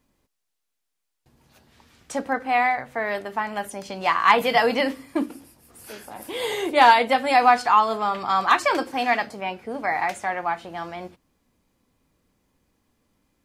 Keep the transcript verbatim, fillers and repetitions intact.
To prepare for the Final Destination, yeah, I did. We did. So sorry. Yeah, I definitely. I watched all of them. Um, actually, on the plane ride up to Vancouver, I started watching them, and